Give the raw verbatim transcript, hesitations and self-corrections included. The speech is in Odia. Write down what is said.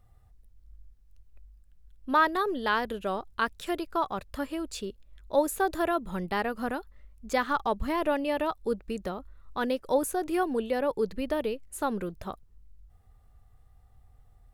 ମାନାମ୍‌ଲାର୍‌ର ଆକ୍ଷରିକ ଅର୍ଥ ହେଉଛି 'ଔଷଧର ଭଣ୍ଡାର ଘର', ଯାହା ଅଭୟାରଣ୍ୟର ଉଦ୍ଭିଦ ଅନେକ ଔଷଧୀୟ ମୂଲ୍ୟର ଉଦ୍ଭିଦରେ ସମୃଦ୍ଧ ।